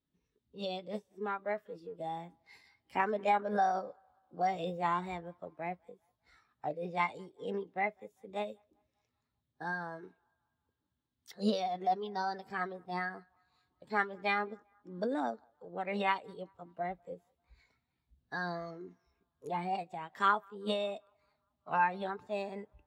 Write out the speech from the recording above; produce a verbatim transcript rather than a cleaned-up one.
Yeah, this is my breakfast, you guys. Comment down below, what is y'all having for breakfast? Or did y'all eat any breakfast today? Um, yeah, let me know in the comments down, the comments down below. What are y'all eating for breakfast? Um, y'all had y'all coffee yet? Or, you know what I'm saying?